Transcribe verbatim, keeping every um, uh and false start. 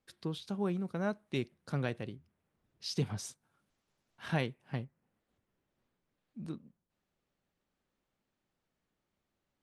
プトした方がいいのかなって考えたりしてます。はい、はい。ど